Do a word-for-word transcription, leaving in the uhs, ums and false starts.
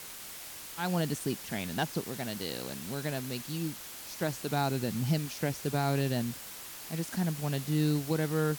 I wanted to sleep train, and that's what we're going to do. And we're going to make you stressed about it and him stressed about it. And I just kind of want to do whatever